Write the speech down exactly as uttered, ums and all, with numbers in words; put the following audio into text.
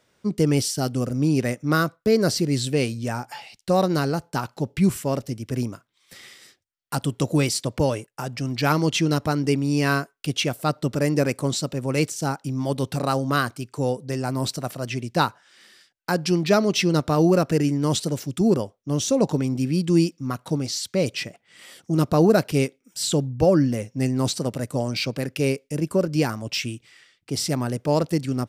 messa a dormire, ma appena si risveglia torna all'attacco più forte di prima. A tutto questo poi aggiungiamoci una pandemia che ci ha fatto prendere consapevolezza in modo traumatico della nostra fragilità. Aggiungiamoci una paura per il nostro futuro, non solo come individui ma come specie. Una paura che sobbolle nel nostro preconscio, perché ricordiamoci che siamo alle porte di una